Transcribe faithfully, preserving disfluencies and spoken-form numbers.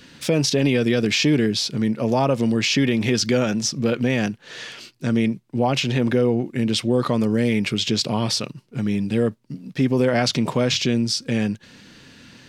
offense to any of the other shooters. I mean, a lot of them were shooting his guns, but man, I mean, watching him go and just work on the range was just awesome. I mean, there are people there asking questions, and